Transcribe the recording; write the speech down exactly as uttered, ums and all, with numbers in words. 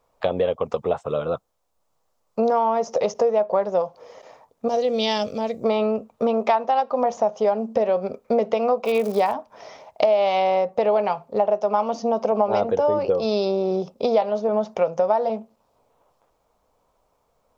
cambiar a corto plazo, la verdad. No, est- estoy de acuerdo. Madre mía, Marc, me, en- me encanta la conversación, pero m- me tengo que ir ya. Eh, pero bueno, la retomamos en otro Ah, momento perfecto. y, y ya nos vemos pronto, ¿vale?